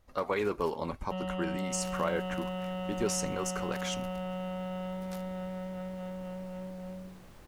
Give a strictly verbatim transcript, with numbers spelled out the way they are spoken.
available on a public release prior to Video Singles Collection.